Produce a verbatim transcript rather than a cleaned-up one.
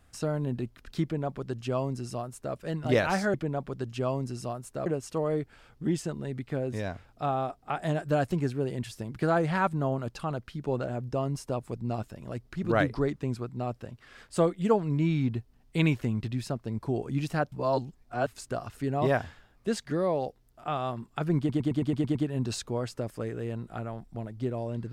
concern into keeping up with the Joneses on stuff. And like, yes. I heard keeping up with the Joneses on stuff. I heard a story recently because, yeah. uh, I, and that I think is really interesting because I have known a ton of people that have done stuff with nothing. Like people right. do great things with nothing. So you don't need anything to do something cool. You just have to, well, have stuff, you know? Yeah. This girl, um, I've been getting get, get, get, get, get into score stuff lately, and I don't want to get all into